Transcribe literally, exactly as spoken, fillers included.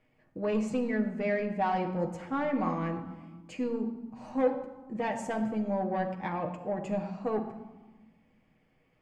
wasting your very valuable time on to hope that something will work out, or to hope